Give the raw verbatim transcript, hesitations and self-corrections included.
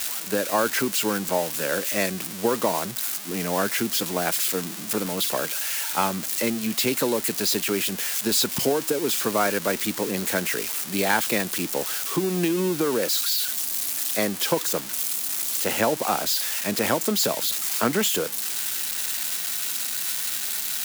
that our troops were involved there and we're gone. You know, our troops have left for for the most part. Um, and you take a look at the situation, the support that was provided by people in country, the Afghan people who knew the risks and took them to help us and to help themselves, understood.